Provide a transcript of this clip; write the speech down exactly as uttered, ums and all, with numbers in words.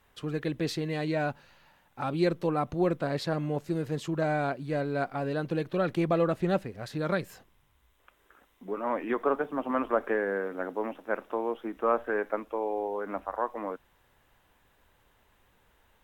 después de que el P S N haya abierto la puerta a esa moción de censura y al adelanto electoral, ¿qué valoración hace Asier Arraiz? Bueno, yo creo que es más o menos la que la que podemos hacer todos y todas, eh, tanto en Nafarroa como